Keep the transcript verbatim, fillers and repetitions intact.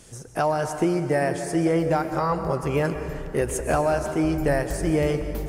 L S T C A dot com. Once again, it's L S T C A